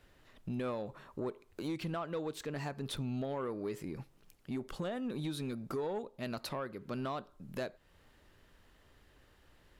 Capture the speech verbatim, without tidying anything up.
No, what you cannot know what's going to happen tomorrow with you. You plan using a goal and a target, but not that